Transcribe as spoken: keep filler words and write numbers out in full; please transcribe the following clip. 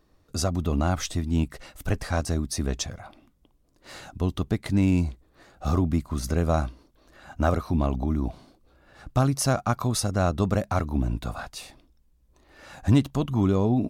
zabudol návštevník v predchádzajúci večer. Bol to pekný, hrubý kus dreva, na vrchu mal guľu. Palica, akou sa dá dobre argumentovať. Hneď pod guľou